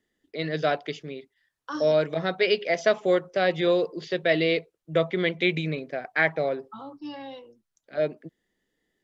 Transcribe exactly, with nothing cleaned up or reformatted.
इन आज़ाद कश्मीर, और वहाँ पे एक ऐसा फोर्ट था जो उससे पहले डॉक्यूमेंटेड ही नहीं था एट ऑल।